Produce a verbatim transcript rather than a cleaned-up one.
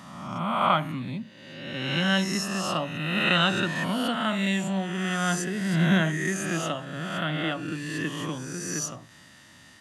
Genelde stres aldım. Yaşadım. O zaman mezun olduğum üniversitede genelde stres aldım. Sanki yaptığım bir şey oldu. Stres aldım.